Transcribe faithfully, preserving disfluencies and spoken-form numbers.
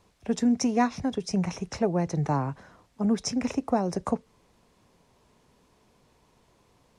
Rydw i'n deall nad wyt ti'n gallu clywed yn dda, ond wyt ti'n gallu gweld y cwp...